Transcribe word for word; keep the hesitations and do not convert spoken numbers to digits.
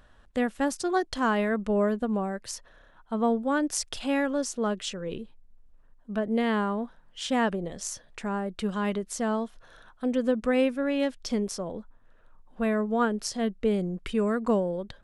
Their festal attire bore the marks of a once careless luxury, but now shabbiness tried to hide itself under the bravery of tinsel, where once had been pure gold.